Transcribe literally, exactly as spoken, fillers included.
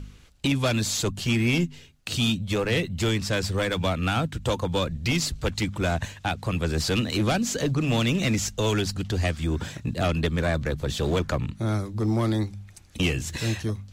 Ivan Sokiri Kijore joins us right about now to talk about this particular uh, conversation. Ivan, uh, good morning, and it's always good to have you on the Miraya Breakfast Show. Welcome. Uh, good morning. Yes. Thank you.